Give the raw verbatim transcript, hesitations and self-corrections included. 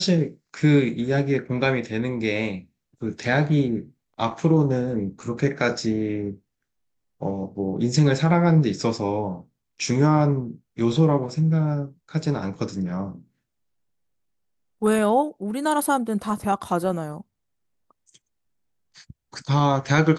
사실 그 이야기에 공감이 되는 게, 그 대학이 앞으로는 그렇게까지, 어, 뭐, 인생을 살아가는 데 있어서 중요한 요소라고 생각하지는 않거든요. 왜요? 우리나라 사람들은 다 대학 가잖아요. 그 다 대학을